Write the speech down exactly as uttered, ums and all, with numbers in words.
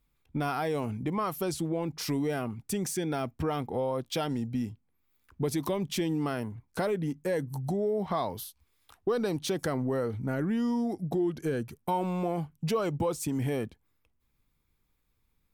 na iron. The man first wan throway am, think say na prank or charm e be. But he come change mind, carry the egg go house. When dem check am well, na real gold egg. Omo, joy burst him head.